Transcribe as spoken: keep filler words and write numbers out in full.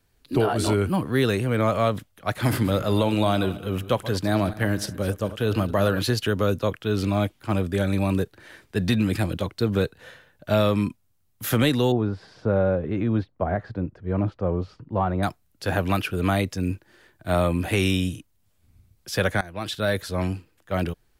thought no, was not, a... Not really. I mean, I, I've, I come from a, a long line of, of doctors now. My parents are both doctors. My brother and sister are both doctors, and I kind of the only one that, that didn't become a doctor. But um, for me, law was, uh, it was by accident, to be honest. I was lining up to have lunch with a mate, and um, he said, I can't have lunch today because I'm going to